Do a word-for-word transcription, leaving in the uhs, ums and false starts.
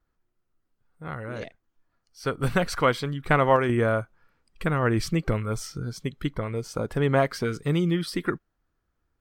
All right. Yeah. So the next question, you kind of already, uh, kind of already sneaked on this, uh, sneak peeked on this. Uh, Timmy Mack says, any new secret